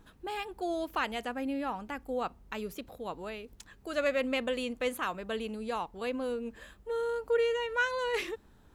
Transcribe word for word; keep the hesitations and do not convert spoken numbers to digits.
แม่งกูฝันอยากจะไปนิวยอร์กแต่กูแบบอายุสิบขวบเว้ยกูจะไปเป็นเมเบลีนเป็นสาวเมเบลีนนิวยอร์กเว้ยมึงมึงกูดีใจมากเลย